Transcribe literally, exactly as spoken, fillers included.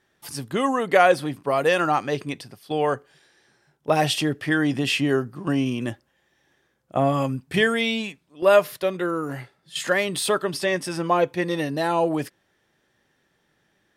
Offensive guru guys we've brought in are not making it to the floor. Last year, Peary. This year, Green. Um, Peary left under strange circumstances, in my opinion, and now with